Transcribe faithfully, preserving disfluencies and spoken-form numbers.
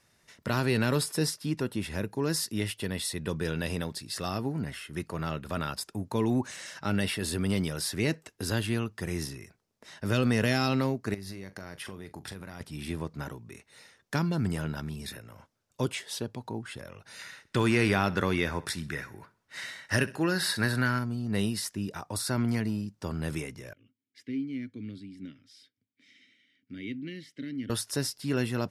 Právě na rozcestí totiž Herkules, ještě než si dobil nehynoucí slávu, než vykonal dvanáct úkolů a než změnil svět, zažil krizi. Velmi reálnou krizi, jaká člověku převrátí život na ruby. Kam měl namířeno? Oč se pokoušel? To je jádro jeho příběhu. Herkules, neznámý, nejistý a osamělý, to nevěděl. Stejně jako mnozí z nás. Na jedné straně rozcestí ležela